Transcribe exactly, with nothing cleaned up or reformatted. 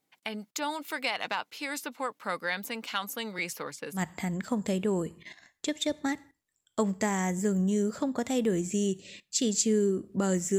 And don't forget about peer support programs and counseling resources. Mặt hắn không thay đổi, chớp chớp mắt. Ông ta dường như không có thay đổi gì, chỉ trừ bờ dưới